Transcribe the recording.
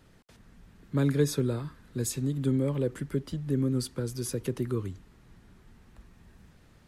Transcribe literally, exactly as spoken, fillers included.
Malgré cela, la scénic demeure la plus petite des monospaces de sa catégorie.